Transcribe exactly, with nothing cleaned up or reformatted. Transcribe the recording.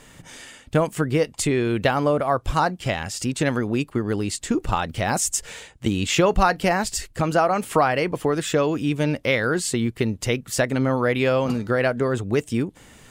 Don't forget to download our podcast. Each and every week, we release two podcasts. The show podcast comes out on Friday before the show even airs, so you can take Second Amendment Radio and the Great Outdoors with you.